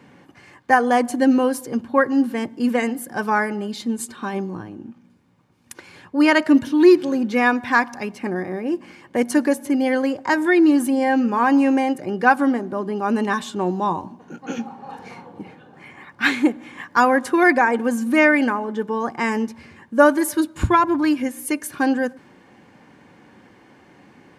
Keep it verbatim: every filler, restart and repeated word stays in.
that led to the most important events of our nation's timeline. We had a completely jam-packed itinerary that took us to nearly every museum, monument, and government building on the National Mall. Our tour guide was very knowledgeable, and though this was probably his six hundredth